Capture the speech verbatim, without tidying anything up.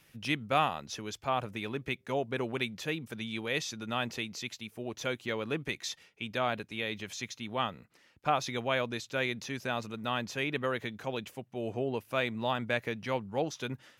Jim Barnes, who was part of the Olympic gold medal winning team for the U S in the nineteen sixty-four Tokyo Olympics. He died at the age of sixty-one. Passing away on this day in two thousand nineteen, American College Football Hall of Fame linebacker John Ralston